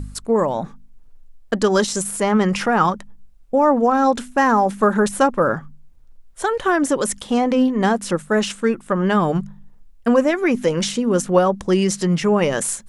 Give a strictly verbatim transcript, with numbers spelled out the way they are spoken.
squirrel, a delicious salmon trout, or wild fowl for her supper. Sometimes it was candy, nuts, or fresh fruit from Nome, and with everything she was well pleased and joyous.